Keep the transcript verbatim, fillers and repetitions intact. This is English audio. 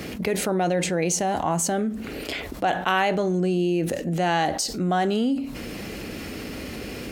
Good for Mother Teresa. Awesome. But I believe that money